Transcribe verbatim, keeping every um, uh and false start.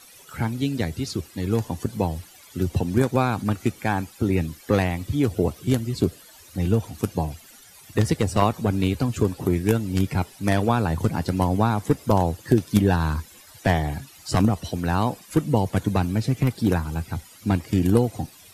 ครั้งยิ่งใหญ่ที่สุดในโลกของฟุตบอลหรือผมเรียกว่ามันคือการเปลี่ยนแปลงที่โหดเหี้ยมที่สุดในโลกของฟุตบอลเดอะ Secret Sauce วันนี้ต้องชวนคุยเรื่องนี้ครับแม้ว่าหลายคนอาจจะมองว่าฟุตบอลคือกีฬาแต่สำหรับผมแล้วฟุตบอลปัจจุบันไม่ใช่แค่กีฬาแล้วครับมันคือโลกของ